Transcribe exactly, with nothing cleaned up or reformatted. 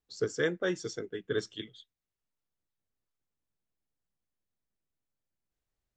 sesenta y sesenta y tres kilos.